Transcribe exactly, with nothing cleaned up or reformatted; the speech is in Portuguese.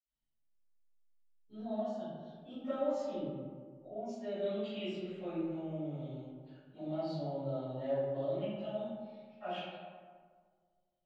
Nossa, então assim, considerando que isso foi num, numa zona, né, urbana, então acho